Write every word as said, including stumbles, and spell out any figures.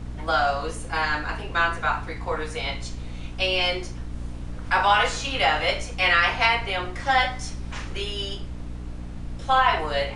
Lowe's. Um, I think mine's about three quarters inch. And I bought a sheet of it, and I had them cut the plywood